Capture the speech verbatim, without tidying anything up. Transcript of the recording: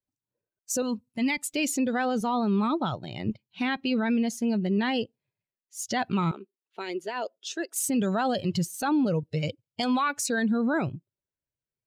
So the next day, Cinderella's all in La La Land, happy, reminiscing of the night. Stepmom finds out, tricks Cinderella into some little bit, and locks her in her room.